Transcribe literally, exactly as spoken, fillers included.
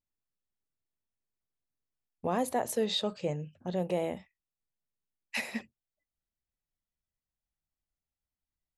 Why is that so shocking? I don't get it.